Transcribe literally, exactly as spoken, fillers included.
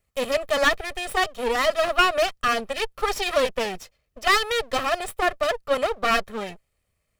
एहन कलाकृतिसँ घिरायल रहबामे आन्तरिक खुशी होइत अछि जाहिमे गहन स्तर पर कोनो बात होय।